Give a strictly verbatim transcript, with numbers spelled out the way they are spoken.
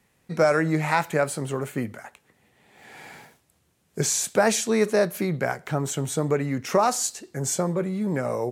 better, you have to have some sort of feedback. Especially if that feedback comes from somebody you trust and somebody you know